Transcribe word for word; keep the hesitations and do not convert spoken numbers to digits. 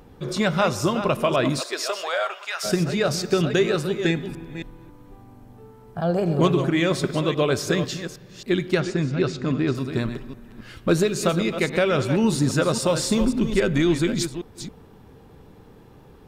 Eu tinha razão para falar isso, porque Samuel era o que acendia as candeias do templo. Quando criança, quando adolescente, ele que acendia as candeias do templo. Mas ele sabia que aquelas luzes eram só símbolo do que é Deus. Ele